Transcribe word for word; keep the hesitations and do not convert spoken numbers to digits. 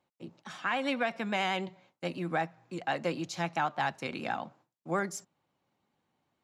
I highly recommend that you rec- uh, that you check out that video. Words